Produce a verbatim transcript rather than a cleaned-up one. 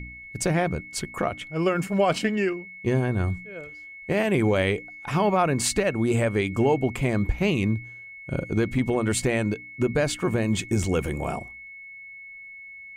It's a habit. It's a crutch. I learned from watching you. Yeah, I know. Yes. Anyway, how about instead we have a global campaign uh, that people understand the best revenge is living well?